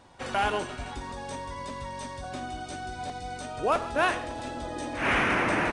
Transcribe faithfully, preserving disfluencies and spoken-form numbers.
Battle. What next?